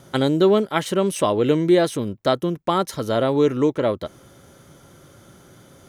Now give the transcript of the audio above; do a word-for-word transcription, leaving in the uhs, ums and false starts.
आनंदवन आश्रम स्वावलंबी आसून तातूंत पांच हजारां वयर लोक रावतात.